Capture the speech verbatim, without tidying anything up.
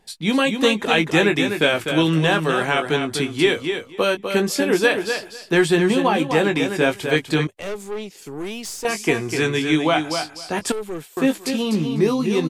You might, you think, might think identity, identity theft, theft will never, never happen, happen to you, to you. But, but consider, consider this. this. There's a There's new, a new identity, identity theft, theft victim every three seconds in the U S. U S. That's over fifteen million